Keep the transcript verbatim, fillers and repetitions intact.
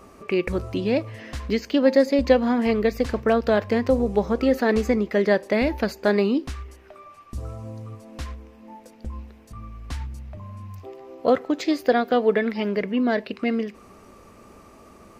Create होती है, जिसकी वजह से जब हम हैंगर से कपड़ा उतारते हैं तो वो बहुत ही आसानी से निकल जाता है, फंसता नहीं। और कुछ इस तरह का वुडन हैंगर भी मार्केट में मिलता है।